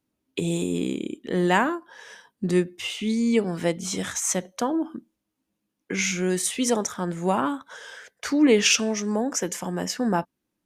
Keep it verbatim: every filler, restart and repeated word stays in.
Et là, depuis, on va dire septembre, je suis en train de voir tous les changements que cette formation m'a